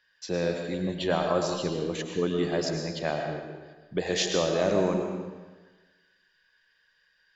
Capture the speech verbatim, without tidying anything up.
مثل فیلم جهازی که براش کلی هزینه کرده بهش داده رو